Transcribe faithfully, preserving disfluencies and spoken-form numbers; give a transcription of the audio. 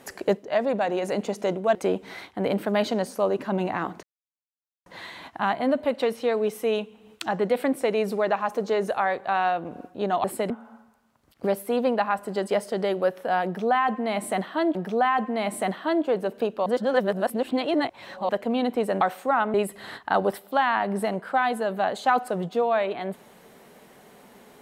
It, everybody is interested what and the information is slowly coming out. Uh, in the pictures here we see uh, the different cities where the hostages are, um, you know, the city receiving the hostages yesterday with uh, gladness and hun gladness and hundreds of people. The communities and are from these uh, with flags and cries of uh, shouts of joy and